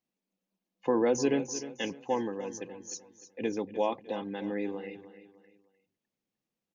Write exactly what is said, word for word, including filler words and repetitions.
For residents and former residents, it is a walk down memory lane.